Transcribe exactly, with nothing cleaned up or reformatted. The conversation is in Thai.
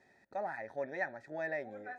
ก็หลายคนก็อยากมาช่วยอะไรอย่างนี้